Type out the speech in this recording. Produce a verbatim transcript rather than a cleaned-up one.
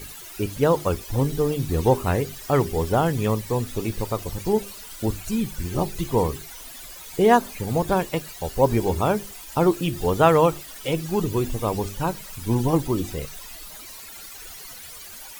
এতিয়াও আভ্যন্তৰীণ ব্যৱসায় আৰু বজাৰ নিয়ন্ত্ৰণ চলি থকা কথাটো অতি বিৰক্তিকৰ। এয়া ক্ষমতাৰ এক অপব্যৱহাৰ আৰু ই বজাৰৰ একগোট হৈ থকা অৱস্থাক দুৰ্বল কৰিছে।